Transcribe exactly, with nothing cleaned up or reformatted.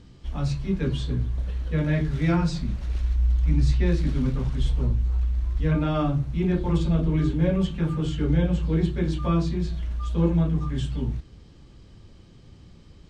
ασκήτευσε για να εκβιάσει την σχέση του με τον Χριστό, για να είναι προσανατολισμένος και αφοσιωμένος χωρίς περισπάσεις στο όνομα του Χριστού.